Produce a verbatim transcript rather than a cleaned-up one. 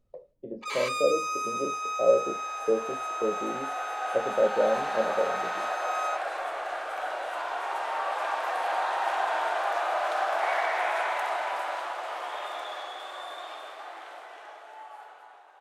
It is translated to English, Arabic, Turkish, Urdu, Azerbaijani, and other languages.